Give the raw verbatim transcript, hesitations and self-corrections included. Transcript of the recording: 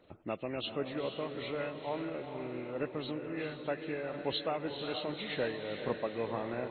Natomiast chodzi o to, że on reprezentuje takie postawy, które są dzisiaj propagowane